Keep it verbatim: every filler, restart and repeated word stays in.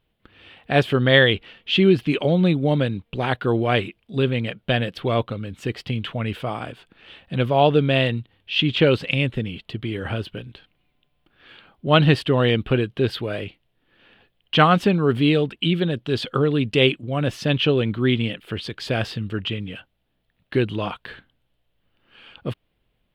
As for Mary, she was the only woman, black or white, living at Bennett's Welcome in sixteen twenty-five, and of all the men, she chose Anthony to be her husband. One historian put it this way: Johnson revealed even at this early date one essential ingredient for success in Virginia: good luck.